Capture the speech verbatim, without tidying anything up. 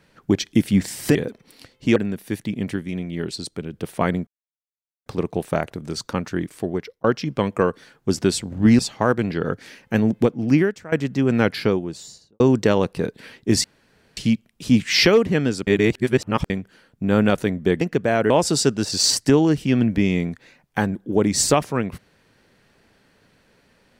which, if you think it, he in the fifty intervening years has been a defining political fact of this country, for which Archie Bunker was this real harbinger. And what Lear tried to do in that show was so delicate, is he he showed him as a nothing, no nothing big. Think about it. He also said this is still a human being, and what he's suffering